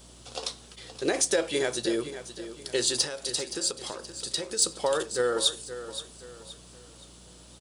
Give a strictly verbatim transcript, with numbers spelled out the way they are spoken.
The next step you have to do is just have to take this apart. To take this apart, there's